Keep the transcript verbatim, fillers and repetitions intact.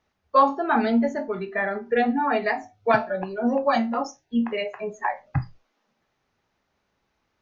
Póstumamente se publicaron tres novelas, cuatro libros de cuentos y tres ensayos.